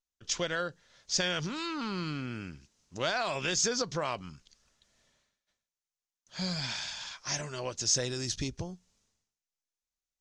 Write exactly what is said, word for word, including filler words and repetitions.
Twitter saying, hmm, well, this is a problem. I don't know what to say to these people.